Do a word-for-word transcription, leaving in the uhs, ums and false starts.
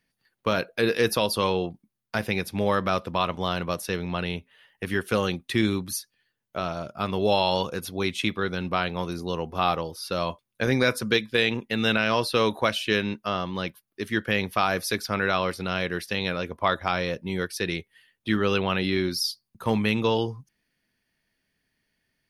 But it's also, I think it's more about the bottom line, about saving money. If you're filling tubes uh, on the wall, it's way cheaper than buying all these little bottles. So I think that's a big thing. And then I also question, um, like, if you're paying five, six hundred dollars a night or staying at like a Park Hyatt, New York City, do you really want to use commingle